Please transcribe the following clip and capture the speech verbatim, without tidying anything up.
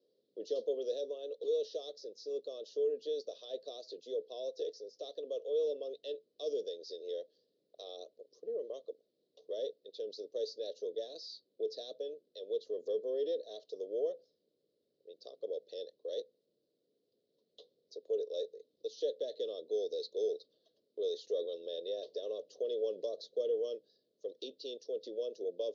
We jump over the headline, oil shocks and silicon shortages, the high cost of geopolitics, and it's talking about oil among other things in here. Uh, but pretty remarkable, right, in terms of the price of natural gas, what's happened, and what's reverberated after the war. I mean, talk about panic, right, to put it lightly. Let's check back in on gold, as gold really struggling, man. Yeah, down off twenty-one bucks, quite a run from eighteen twenty-one to above